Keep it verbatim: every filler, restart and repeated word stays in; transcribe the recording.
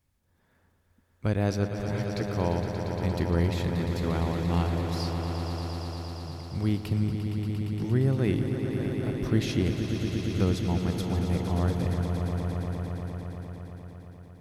But as a practical integration into our lives, we can really appreciate those moments when they are there.